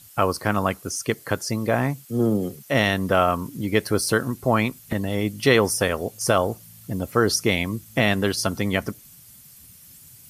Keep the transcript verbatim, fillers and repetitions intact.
I was kind of like the skip cutscene guy. Mm. And um, you get to a certain point in a jail cell, cell in the first game, and there's something you have to